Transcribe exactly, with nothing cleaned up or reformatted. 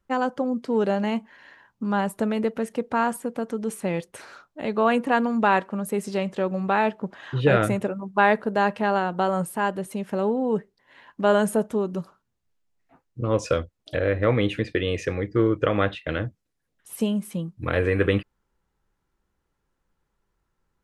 aquela tontura, né? Mas também depois que passa, tá tudo certo. É igual entrar num barco, não sei se já entrou em algum barco. A hora que você Já. entra no barco, dá aquela balançada assim, fala, uh, balança tudo. Nossa, é realmente uma experiência muito traumática, né? Sim, sim. Mas ainda bem